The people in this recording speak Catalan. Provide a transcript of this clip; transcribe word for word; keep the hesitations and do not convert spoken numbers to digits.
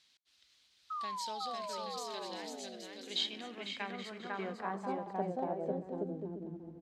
Tan sols els raïms tardans creixien al bancal més proper a casa.